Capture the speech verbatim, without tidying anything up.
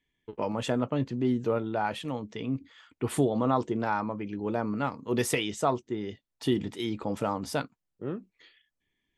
Om man känner att man inte bidrar eller lär sig någonting, då får man alltid när man vill gå och lämna. Och det sägs alltid tydligt i konferensen. Mm.